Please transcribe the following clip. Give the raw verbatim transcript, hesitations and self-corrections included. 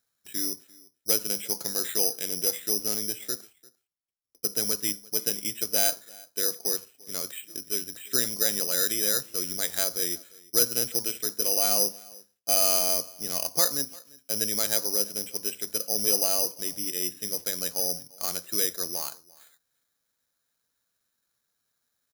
to residential, commercial, and industrial zoning districts. But then with the, within each of that, there, of course, you know, ex- there's extreme granularity there. So you might have a residential district that allows, uh, you know, apartments, and then you might have a residential district that only allows maybe a single-family home on a two-acre lot.